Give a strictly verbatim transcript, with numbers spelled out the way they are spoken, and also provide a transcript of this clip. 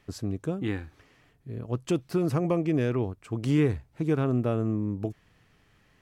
않습니까? 예. 예, 어쨌든 상반기 내로 조기에 해결한다는 목